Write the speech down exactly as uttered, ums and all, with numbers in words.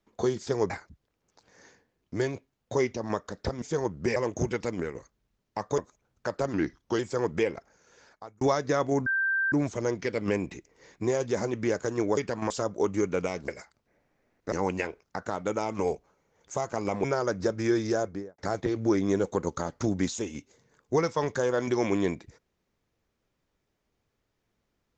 koy fengo men koy ta makatam fengo be alan kuta tamelo akoy katammi koy fengo bela adwa jabo dum fanan keta mente ne aje hani biya kanyi waita masab audio dada jela nyaw nyang aka dada no faka lamuna la jabiyo yabe tate boy nyene koto ka tubi sei wala fan kayrandi go munyenti